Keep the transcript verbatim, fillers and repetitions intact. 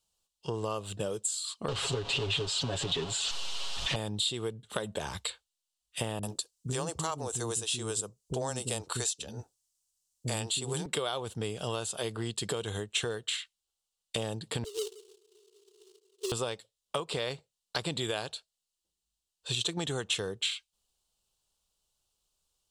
love notes or flirtatious messages. And she would write back. And the only problem with her was that she was a born-again Christian. And she wouldn't go out with me unless I agreed to go to her church. And con- I was like, okay, I can do that. So she took me to her church.